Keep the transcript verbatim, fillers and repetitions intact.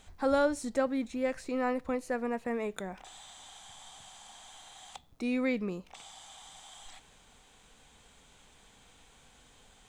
Hello, this is W G X C ninety point seven F M Acra. Do you read me?